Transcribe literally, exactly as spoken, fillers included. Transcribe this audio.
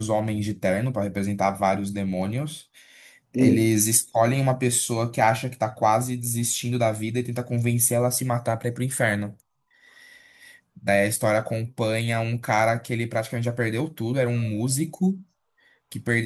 homens de terno para representar vários demônios. Hum. Eles escolhem uma pessoa que acha que tá quase desistindo da vida e tenta convencer ela a se matar pra ir pro inferno. Daí a história acompanha um cara que ele praticamente já perdeu tudo, era um músico que perdeu